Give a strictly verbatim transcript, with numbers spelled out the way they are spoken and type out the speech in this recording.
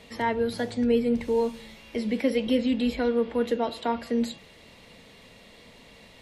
Sabio is such an amazing tool is because it gives you detailed reports about stocks and